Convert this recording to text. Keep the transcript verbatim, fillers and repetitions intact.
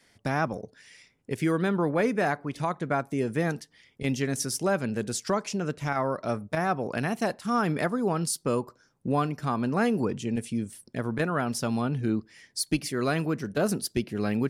Babel. If you remember way back, we talked about the event in Genesis eleven, the destruction of the Tower of Babel. And at that time, everyone spoke one common language. And if you've ever been around someone who speaks your language or doesn't speak your language,